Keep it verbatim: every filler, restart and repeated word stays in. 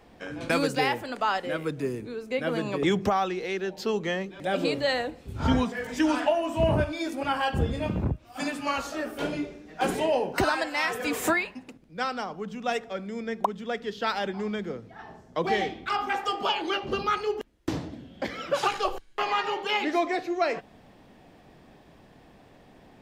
Never we was did. laughing about it. Never did. We was giggling. About it. You probably ate it too, gang. Never. He did. She was she was always on her knees when I had to, you know, finish my shit, feel me? That's all. Cause I'm a nasty freak. Nah, nah. Would you like a new nigga? Would you like your shot at a new nigga? Okay. Wait, I pressed the button with, with my new What the f*** with my new bitch? We gonna get you right.